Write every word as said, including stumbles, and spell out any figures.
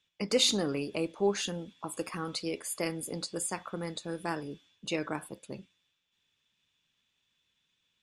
Additionally, a portion of the county extends into the Sacramento Valley geographically.